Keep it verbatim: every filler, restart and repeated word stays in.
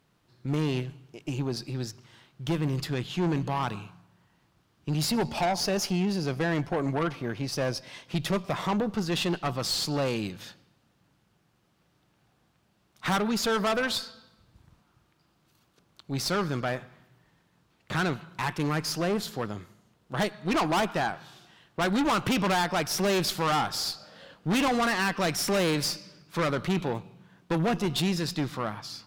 made, he was, he was given into a human body. And you see what Paul says? He uses a very important word here. He says, he took the humble position of a slave. How do we serve others? We serve them by kind of acting like slaves for them, right? We don't like that, right? We want people to act like slaves for us. We don't want to act like slaves for other people. But what did Jesus do for us?